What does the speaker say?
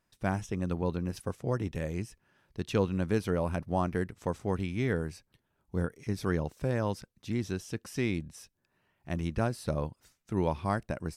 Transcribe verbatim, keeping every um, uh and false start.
fasting in the wilderness for forty days. The children of Israel had wandered for forty years. Where Israel fails, Jesus succeeds. And he does so through a heart that